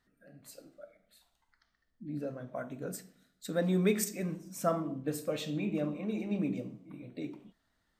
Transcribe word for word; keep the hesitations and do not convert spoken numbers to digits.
and sulfide. These are my particles. So when you mix in some dispersion medium, any any medium, you can take